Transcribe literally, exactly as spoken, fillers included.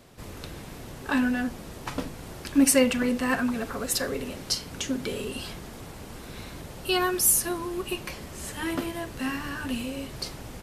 I don't know. I'm excited to read that. I'm gonna probably start reading it today. And I'm so excited about it.